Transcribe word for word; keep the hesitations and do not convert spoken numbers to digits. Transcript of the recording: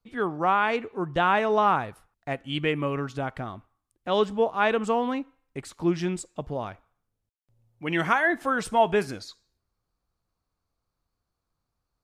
Keep your ride or die alive at ebay motors dot com. Eligible items only. Exclusions apply. When you're hiring for your small business,